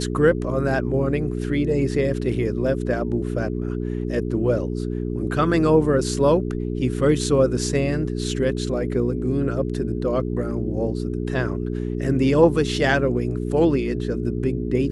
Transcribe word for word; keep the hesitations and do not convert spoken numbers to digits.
grip on that morning, three days after he had left Abu Fatma at the wells. When coming over a slope, he first saw the sand stretched like a lagoon up to the dark brown walls of the town, and the overshadowing foliage of the big date